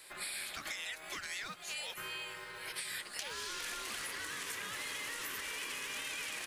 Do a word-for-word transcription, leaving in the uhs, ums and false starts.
¿Esto qué es, por Dios? Oh.